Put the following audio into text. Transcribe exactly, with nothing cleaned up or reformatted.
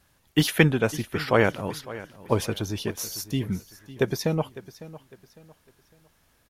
Ich finde, das sieht bescheuert aus, äußerte sich jetzt Steven, der bisher noch